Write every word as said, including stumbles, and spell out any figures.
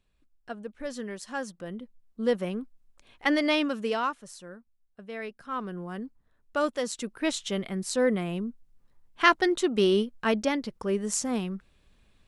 of the prisoner's husband, living, and the name of the officer, a very common one, both as to Christian and surname, happened to be identically the same.